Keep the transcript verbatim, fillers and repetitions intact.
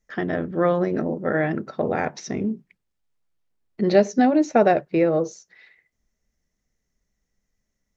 kind of rolling over and collapsing. And just notice how that feels.